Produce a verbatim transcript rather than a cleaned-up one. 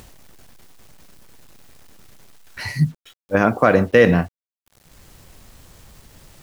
Dejan cuarentena.